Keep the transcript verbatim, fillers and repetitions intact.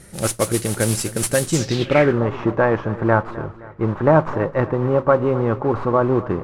с покрытием комиссии. Константин, ты неправильно считаешь инфляцию. Инфляция – это не падение курса валюты.